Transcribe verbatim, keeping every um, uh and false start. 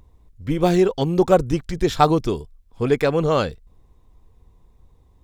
বিবাহের অন্ধকার দিকটিতে স্বাগত হলে কেমন হয়?